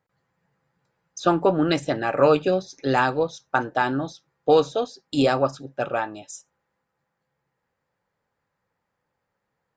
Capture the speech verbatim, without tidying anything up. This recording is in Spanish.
Son comunes en arroyos, lagos, pantanos, pozos y aguas subterráneas.